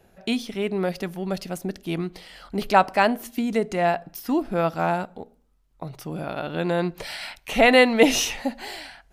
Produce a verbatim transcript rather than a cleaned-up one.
ich reden möchte, wo möchte ich was mitgeben. Und ich glaube, ganz viele der Zuhörer und Zuhörerinnen kennen mich